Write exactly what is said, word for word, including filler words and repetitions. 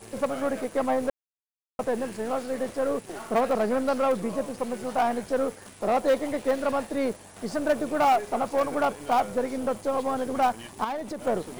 సంబంధించిన కేకే మహేందర్ ఎన్ఎం శ్రీనివాస్ రెడ్డి ఇచ్చారు, తర్వాత రఘునందన్ రావు బీజేపీకి సంబంధించిన ఆయన ఇచ్చారు, తర్వాత ఏకంగా కేంద్ర మంత్రి కిషన్ రెడ్డి కూడా తన ఫోన్ కూడా ట్యాప్ జరిగిందొచ్చేమో అనేది కూడా ఆయన చెప్పారు.